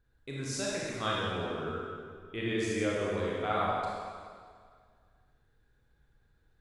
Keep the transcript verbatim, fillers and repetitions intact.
In the second kind of order, it is the other way about.